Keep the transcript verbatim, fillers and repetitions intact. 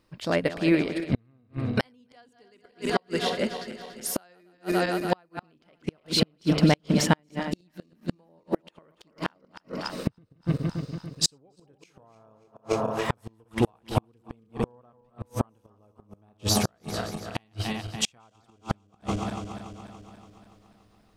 much later period. Mm. And he does deliberately publish it, so uh, why wouldn't he take the opportunity to make him sound even more rhetorically talented? So what would a trial have looked like? He would have been brought up in front of a local magistrate, and, and charges would have been made.